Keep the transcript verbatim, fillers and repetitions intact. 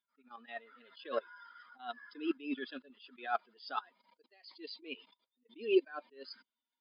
on that in, in a chili. Um, to me, beans are something that should be off to the side, but that's just me. The beauty about this